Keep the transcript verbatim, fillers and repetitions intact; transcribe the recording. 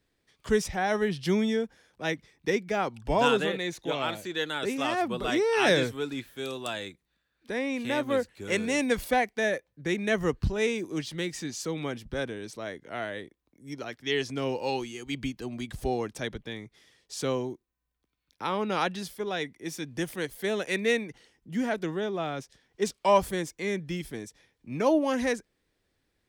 Chris Harris Junior Like, they got ballers nah, on their squad. Yo, honestly, they're not they slouch, have, but, like, yeah. I just really feel like they ain't Cam never. And then the fact that they never played, which makes it so much better. It's like, all right, you like, there's no, oh, yeah, we beat them week four type of thing. So, I don't know. I just feel like it's a different feeling. And then you have to realize it's offense and defense. No one has